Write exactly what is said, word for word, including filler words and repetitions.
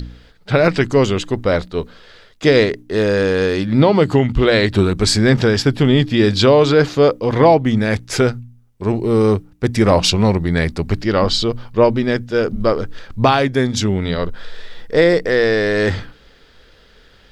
Tra le altre cose ho scoperto che eh, il nome completo del presidente degli Stati Uniti è Joseph Robinette uh, Pettirosso, non Rubinetto, Pettirosso, Robinette Biden Junior E eh,